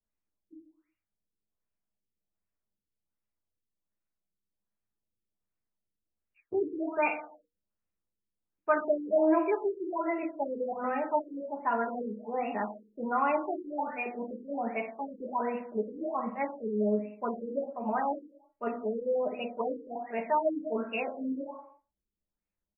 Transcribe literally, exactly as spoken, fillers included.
Sí, porque, porque el núcleo principal de la historia no es posible saber de las guerras, sino es el que principalmente es principal de explicar el contexto de por qué es como es, por qué el cuerpo expresado y por qué